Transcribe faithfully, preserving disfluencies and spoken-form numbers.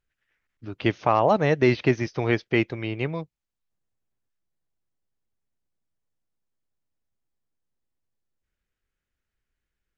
do que fala, né? Desde que exista um respeito mínimo.